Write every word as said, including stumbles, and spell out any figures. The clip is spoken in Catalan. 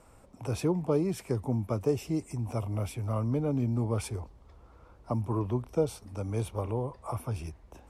de ser un país que competeixi internacionalment en innovació, amb productes de més valor afegit.